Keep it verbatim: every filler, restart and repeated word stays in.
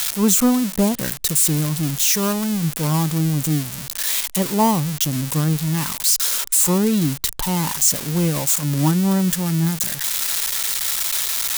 It was really better to feel him surely and broadly within, at large in the great house, free to pass at will from one room to another.